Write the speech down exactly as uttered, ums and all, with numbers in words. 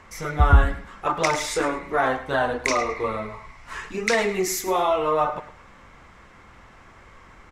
So mine, I blush so bright that I glow, glow. You made me swallow up